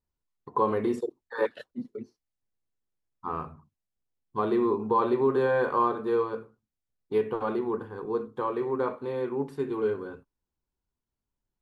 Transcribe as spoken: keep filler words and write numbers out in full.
Comedy से action- हाँ, Hollywood Bollywood है और जो ये टॉलीवुड है, वो टॉलीवुड अपने रूट से जुड़े हुए हैं।